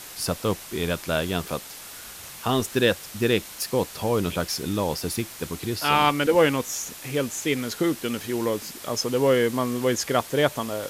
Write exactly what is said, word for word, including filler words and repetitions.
satt upp i rätt lägen för att hans direkt, direktskott har ju någon slags lasersikte på kryssen. Ja, men det var ju något helt sinnessjukt under fjolåret. Alltså det var ju, man var ju skrattretande